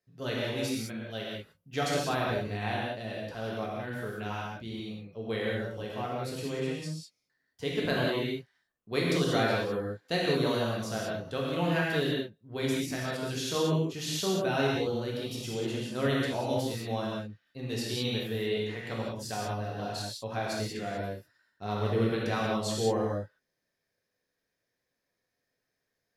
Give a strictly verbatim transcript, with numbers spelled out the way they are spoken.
like, at least, m like, justifiably mad at Tyler Buchner for not being aware of the play clock in those situations, take the penalty, wait until the drive's over, then go yell at him on the sideline. Don't you don't have to waste these timeouts because they're so just so valuable in late game situations. Notre Dame's almost in one in this game if they had come up with a stop on that last Ohio State drive, uh, where they would have been down one score.